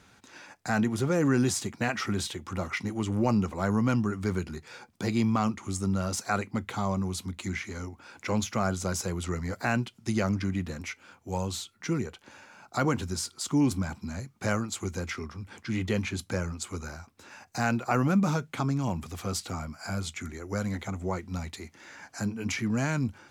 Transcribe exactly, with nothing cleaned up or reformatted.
And it was a very realistic, naturalistic production. It was wonderful. I remember it vividly. Peggy Mount was the nurse. Alec McCowan was Mercutio. John Stride, as I say, was Romeo. And the young Judi Dench was Juliet. I went to this school's matinee, parents with their children. Judi Dench's parents were there. And I remember her coming on for the first time as Juliet, wearing a kind of white nightie. And, and she ran